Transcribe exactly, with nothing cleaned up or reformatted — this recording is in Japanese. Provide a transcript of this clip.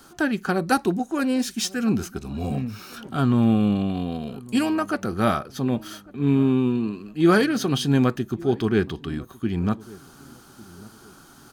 あたりからだと僕は認識してるんですけども、うん、あのー、いろんな方がそのうーんいわゆるそのシネマティックポートレートという括りになって